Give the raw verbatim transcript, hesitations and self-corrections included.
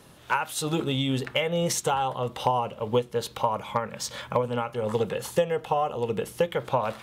absolutely use any style of pod with this pod harness, uh, whether or not they're a little bit thinner pod, a little bit thicker pod.